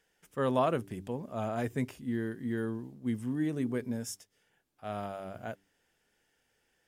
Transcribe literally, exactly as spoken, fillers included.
For a lot of people, uh, I think you're you're we've really witnessed uh, at